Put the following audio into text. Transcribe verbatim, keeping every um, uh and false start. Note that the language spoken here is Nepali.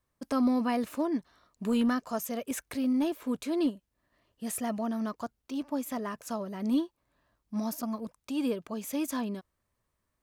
यो त मोबाइल फोन भुइँमा खसेर स्क्रिन नै फुट्यो नि। यसलाई बनाउन कति पैसा लाग्छ होला नि? मसँग उति धेर पैसै छैन।